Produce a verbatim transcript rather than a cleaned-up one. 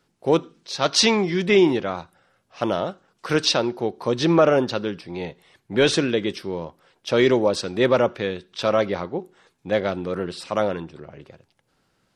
곧 자칭 유대인이라 하나 그렇지 않고 거짓말하는 자들 중에 몇을 내게 주어 저희로 와서 내 발 앞에 절하게 하고 내가 너를 사랑하는 줄 알게 하라.